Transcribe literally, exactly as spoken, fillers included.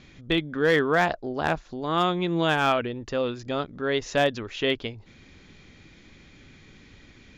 Big gray rat laughed long and loud until his gaunt gray sides were shaking.